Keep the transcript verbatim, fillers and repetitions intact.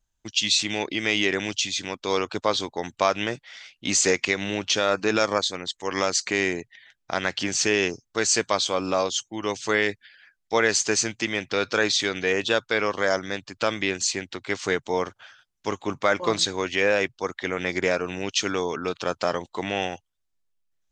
muchísimo y me hiere muchísimo todo lo que pasó con Padme y sé que muchas de las razones por las que Anakin se, pues, se pasó al lado oscuro fue por este sentimiento de traición de ella, pero realmente también siento que fue por, por culpa del Por- Consejo Jedi, porque lo negrearon mucho, lo, lo trataron como,